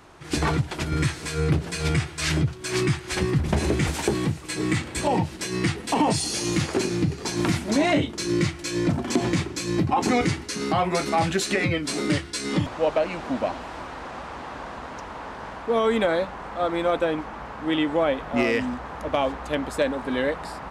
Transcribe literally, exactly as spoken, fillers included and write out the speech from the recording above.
Oh! Oh! Hey! I'm good. I'm good. I'm just getting into it, mate. What about you, Kuba? Well, you know, I mean, I don't really write um, yeah. about ten percent of the lyrics.